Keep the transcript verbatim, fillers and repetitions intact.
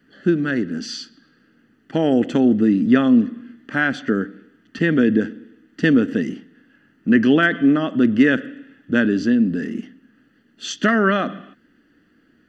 Who made us? Paul told the young pastor, timid Timothy, neglect not the gift that is in thee. Stir up